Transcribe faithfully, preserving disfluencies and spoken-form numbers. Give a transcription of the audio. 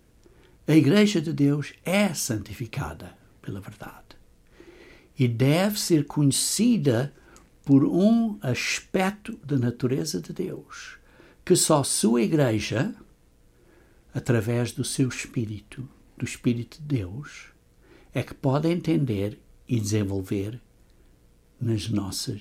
A Igreja de Deus é santificada pela verdade e deve ser conhecida por um aspecto da natureza de Deus que só sua Igreja, através do seu Espírito, do Espírito de Deus, é que pode entender e desenvolver nas nossas